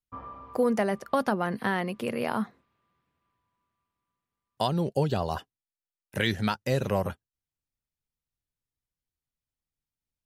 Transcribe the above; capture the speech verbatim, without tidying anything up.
Kuuntelet Otavan äänikirjaa. Anu Ojala. Ryhmä Error.